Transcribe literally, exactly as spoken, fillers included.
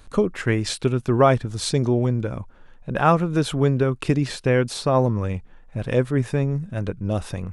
coat tree stood at the right of the single window, and out of this window Kitty stared solemnly at everything and at nothing.